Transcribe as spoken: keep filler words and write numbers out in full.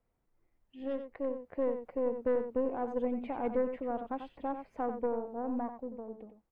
Ж К К К Б Б азырынча айдоочуларга штраф салбоого макул болду.